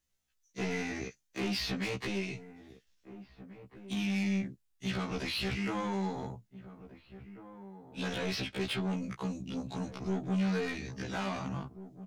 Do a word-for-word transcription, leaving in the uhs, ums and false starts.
eh, Ace se mete y, y va a protegerlo, le atraviesa el pecho con, con, con un puro puño de, de lava, ¿no?